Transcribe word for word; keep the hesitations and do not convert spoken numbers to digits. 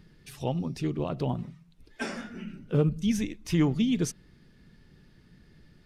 Fromm und Theodor Adorno. Ähm, diese Theorie des